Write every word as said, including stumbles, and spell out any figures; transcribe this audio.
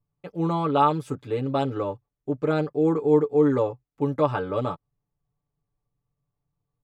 उंडो लांब सुतलेन बांदलो उपरांत ओड ओड ओडलो पूण तो हाल्लो ना.